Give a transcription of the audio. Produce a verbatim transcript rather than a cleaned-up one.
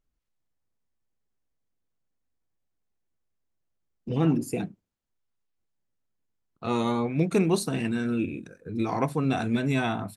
مهندس يعني. آه ممكن، بص يعني ال- اللي اعرفه ان المانيا